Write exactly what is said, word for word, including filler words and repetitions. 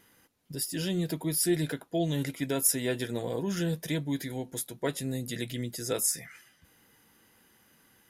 Достижение такой цели, как полная ликвидация ядерного оружия, требует его поступательной делегитимизации.